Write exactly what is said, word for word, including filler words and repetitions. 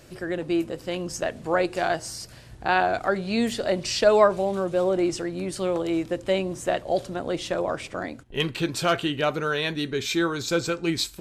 are going to be the things that break us uh, are usually and show our vulnerabilities are usually the things that ultimately show our strength. In Kentucky, Governor Andy Beshear says at least